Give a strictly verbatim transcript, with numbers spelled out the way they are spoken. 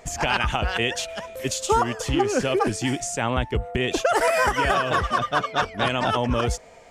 It's kind of hot, bitch. It's true to yourself because you sound like a bitch. Yo, man, I'm almost